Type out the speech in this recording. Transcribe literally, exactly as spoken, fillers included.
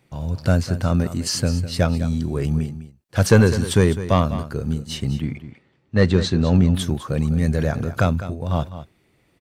哦，但是他们一生相依为命，他真的是最棒的革命情侣，那就是农民组合里面的两个干部哈。